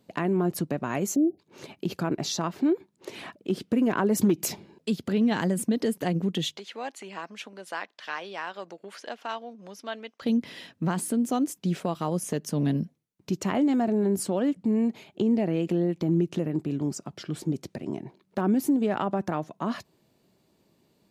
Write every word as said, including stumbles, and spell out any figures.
einmal zu beweisen, ich kann es schaffen, ich bringe alles mit. Ich bringe alles mit ist ein gutes Stichwort. Sie haben schon gesagt, drei Jahre Berufserfahrung muss man mitbringen. Was sind sonst die Voraussetzungen? Die Teilnehmerinnen sollten in der Regel den mittleren Bildungsabschluss mitbringen. Da müssen wir aber darauf achten,